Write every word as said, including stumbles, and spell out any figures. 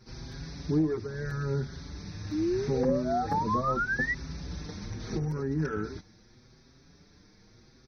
We were there for about four years.